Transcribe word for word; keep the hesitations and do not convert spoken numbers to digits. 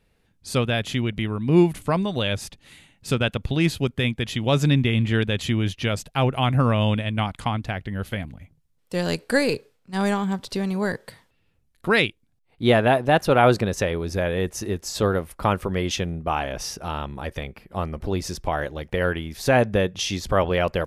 so that she would be removed from the list, so that the police would think that she wasn't in danger, that she was just out on her own and not contacting her family. They're like, great, now we don't have to do any work. Great. Yeah, that that's what I was going to say, was that it's it's sort of confirmation bias, um, I think, on the police's part. Like, they already said that she's probably out there